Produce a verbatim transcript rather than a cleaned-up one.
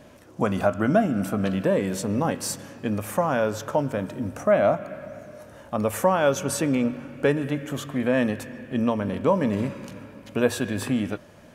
When he had remained for many days and nights in the friars' convent in prayer, and the friars were singing Benedictus qui venit in nomine Domini, blessed is he that